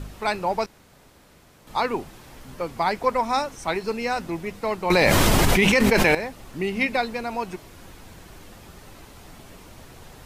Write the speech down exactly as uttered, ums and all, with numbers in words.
প্ৰায় ন বজা আৰু বাইকত অহা চাৰিজনীয়া দুৰ্বৃত্তৰ দলে ক্ৰিকেট বেটেৰে মিহিৰ ডালমিয়া নামৰ